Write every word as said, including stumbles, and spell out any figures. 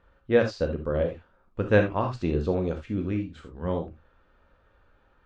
"Yes," said Debray, "but then Ostia is only a few leagues from Rome."